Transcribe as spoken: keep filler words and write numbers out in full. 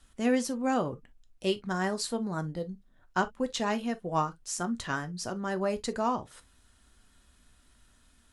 There is a road, eight miles from London, up which I have walked sometimes on my way to golf.